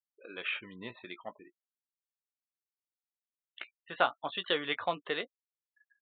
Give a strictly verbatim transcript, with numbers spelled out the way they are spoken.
la cheminée, c'est l'écran télé. C'est ça. Ensuite, il y a eu l'écran de télé.